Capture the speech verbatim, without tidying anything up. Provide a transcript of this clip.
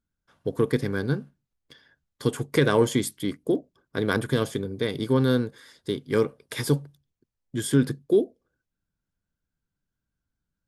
뭐 그렇게 되면은 더 좋게 나올 수 있을 수도 있고 아니면 안 좋게 나올 수 있는데 이거는 이제 여러, 계속 뉴스를 듣고